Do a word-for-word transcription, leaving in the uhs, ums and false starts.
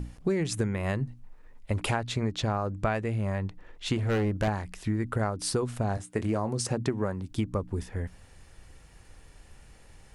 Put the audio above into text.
"Where's the man?" And catching the child by the hand, she hurried back through the crowd so fast that he almost had to run to keep up with her.